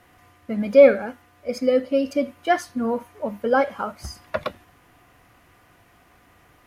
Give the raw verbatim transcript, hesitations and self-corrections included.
The Madeira is located just north of the lighthouse.